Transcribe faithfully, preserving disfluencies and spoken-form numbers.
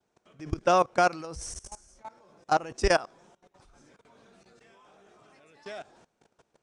Diputado Carlos Arrechea.